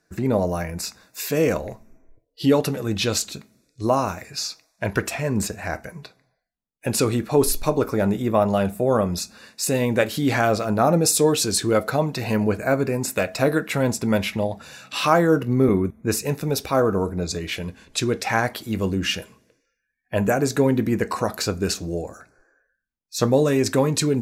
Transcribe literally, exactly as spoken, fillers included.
venal alliance fail, he ultimately just lies and pretends it happened. And so he posts publicly on the EVE Online forums saying that he has anonymous sources who have come to him with evidence that Taggart Transdimensional hired Mu, this infamous pirate organization, to attack Evolution. And that is going to be the crux of this war. Sarmole is going to